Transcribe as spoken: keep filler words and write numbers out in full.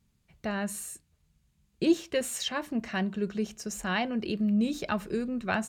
dass ich das schaffen kann, glücklich zu sein und eben nicht auf irgendwas